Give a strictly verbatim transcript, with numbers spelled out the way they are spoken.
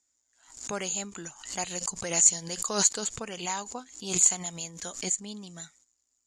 Por ejemplo, la recuperación de costos por el agua y el saneamiento es mínima.